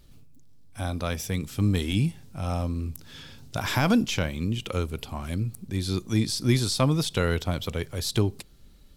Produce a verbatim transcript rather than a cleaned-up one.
And I think for me, um, that haven't changed over time. These are these these are some of the stereotypes that I, I still